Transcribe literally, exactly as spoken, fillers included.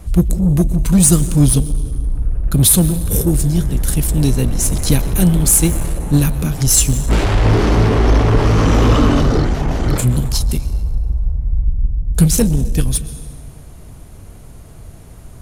beaucoup, beaucoup plus imposant, comme semblant provenir des tréfonds des abysses, et qui a annoncé l'apparition d'une entité, comme celle dont Terence